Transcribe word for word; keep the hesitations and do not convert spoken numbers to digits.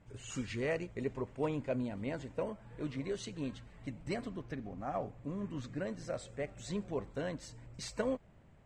sugere, ele propõe encaminhamentos. Então, eu diria o seguinte, que dentro do tribunal, um dos grandes aspectos importantes estão